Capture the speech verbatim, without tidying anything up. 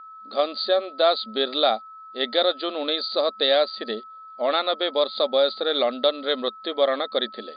ଘନଶ୍ୟାମ ଦାସ ବିର୍ଲା ଏଗାର ଜୁନ୍ ଉଣେଇଶଶହ ତେୟାଅଶୀରେ ଅଣାନବେ ବର୍ଷ ବୟସରେ ଲଣ୍ଡନରେ ମୃତ୍ୟୁବରଣ କରିଥିଲେ।